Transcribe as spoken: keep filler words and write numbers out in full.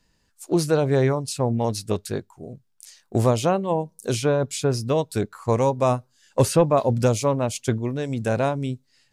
w uzdrawiającą moc dotyku. Uważano, że przez dotyk choroba, osoba obdarzona szczególnymi darami